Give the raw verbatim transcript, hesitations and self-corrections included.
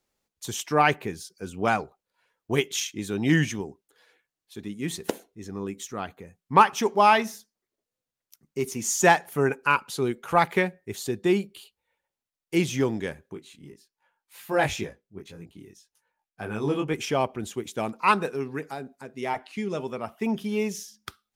to strikers as well, which is unusual. Sadiq Youssef is an elite striker. Matchup-wise, it is set for an absolute cracker. If Sadiq is younger, which he is, fresher, which I think he is, and a little bit sharper and switched on, and at the, and at the I Q level that I think he is,